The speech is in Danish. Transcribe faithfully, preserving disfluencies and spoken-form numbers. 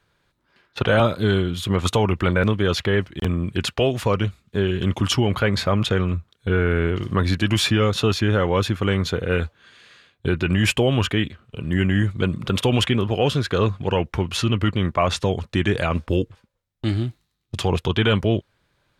Så det er, øh, som jeg forstår det, blandt andet ved at skabe en, et sprog for det, øh, en kultur omkring samtalen. Øh, man kan sige, det du siger, så siger her jo også i forlængelse af øh, den nye store moské, den nye og nye, men den store moské nede på Rosensgade, hvor der på siden af bygningen bare står, dette er en bro. Mm-hmm. Jeg tror, der står, dette er en bro.